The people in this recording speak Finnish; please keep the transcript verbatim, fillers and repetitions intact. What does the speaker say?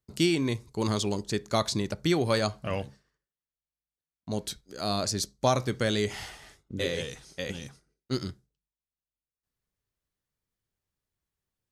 kiinni, kunhan sulla on sit kaksi niitä piuhoja. Joo. Mut äh, siis partypeli ei. Ei. ei. Niin.